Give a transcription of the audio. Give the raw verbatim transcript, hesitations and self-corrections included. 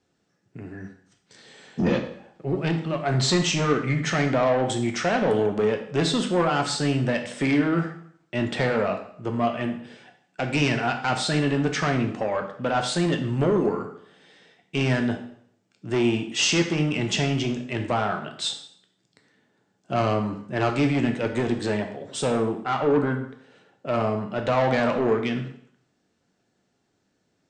Mm-hmm. Yeah. And, and since you're, you train dogs and you travel a little bit, this is where I've seen that fear and terror. The and again, I, I've seen it in the training part, but I've seen it more in the shipping and changing environments. Um, and I'll give you a good example. So I ordered um, a dog out of Oregon,